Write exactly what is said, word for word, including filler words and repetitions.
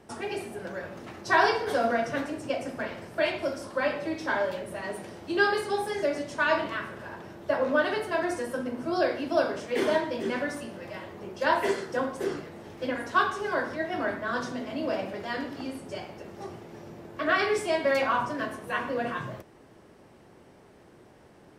Crickets is in the room. Charlie comes over, attempting to get to Frank. Frank looks right through Charlie and says, "You know, Miss Wilson, there's a tribe in Africa that when one of its members does something cruel or evil or betrays them, they never see him again. They just don't see him. They never talk to him or hear him or acknowledge him in any way. For them, he is dead." And I understand very often that's exactly what happens.